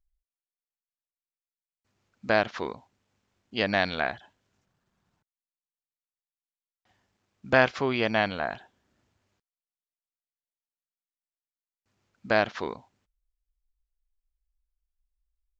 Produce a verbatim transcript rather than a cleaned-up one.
Berfo, yenenler. Berfo yenenler. Berfo.